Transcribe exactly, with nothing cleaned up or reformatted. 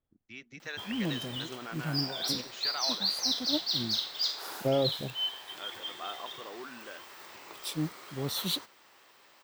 دي دي ثلاث ميكانيزم لازم انا انا في الشارع واضح. اه صح. افضل اقول بص